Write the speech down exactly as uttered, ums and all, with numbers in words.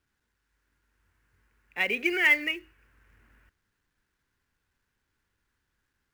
Оригинальный.